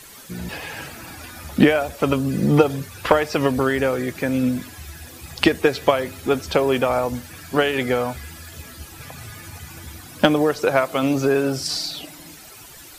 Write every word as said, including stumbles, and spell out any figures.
Yeah, for the the price of a burrito, you can get this bike that's totally dialed, ready to go. And the worst that happens is